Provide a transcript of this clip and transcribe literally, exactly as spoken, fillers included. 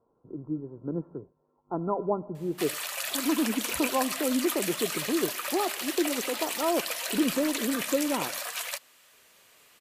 in Jesus' ministry. And not once did Jesus say, oh, no, no, you got it wrong, so you misunderstood completely. What? You think never said that? No, he didn't say, he didn't say that.